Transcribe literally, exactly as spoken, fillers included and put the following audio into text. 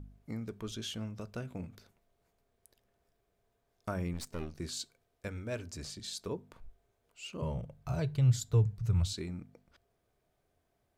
in the position that I want. I install this emergency stop so I can stop the machine